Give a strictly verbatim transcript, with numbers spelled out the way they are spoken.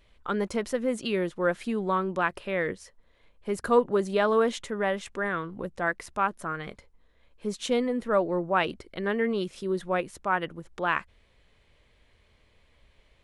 On the tips of his ears were a few long black hairs. His coat was yellowish to reddish-brown, with dark spots on it. His chin and throat were white, and underneath he was white spotted with black.